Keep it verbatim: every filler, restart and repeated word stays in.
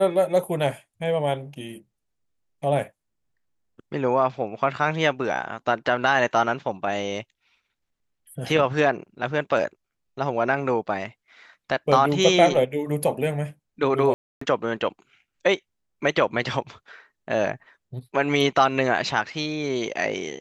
แล้วแล้วแล้วคุณอ่ะให้ประมาณกี่เท่าไหร่ไม่รู้ว่าผมค่อนข้างที่จะเบื่อตอนจำได้เลยตอนนั้นผมไปเที่ยวกับเพื่อนแล้วเพื่อนเปิดแล้วผมก็นั่งดูไปแต่เปิดดูตอนที่แป๊บๆหน่อยดูดูจบเรื่องไหมดูดูดูหมดจบดูจนจบเอ้ยไม่จบไม่จบเออมันมีตอนหนึ่งอะฉากที่ไอ้